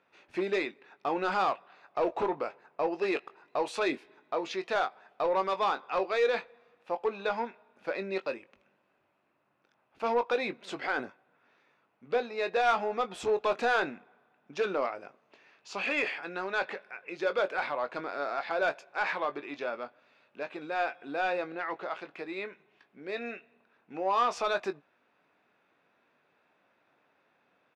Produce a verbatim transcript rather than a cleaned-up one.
في ليل أو نهار أو كربة أو ضيق أو صيف أو شتاء أو رمضان أو غيره، فقل لهم فإني قريب. فهو قريب سبحانه، بل يداه مبسوطتان جل وعلا. صحيح أن هناك إجابات أحرى، كما حالات أحرى بالإجابة، لكن لا لا يمنعك أخي الكريم من مواصلة